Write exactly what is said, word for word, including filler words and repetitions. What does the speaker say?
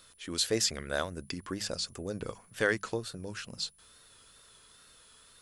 She was facing him now in the deep recess of the window, very close and motionless.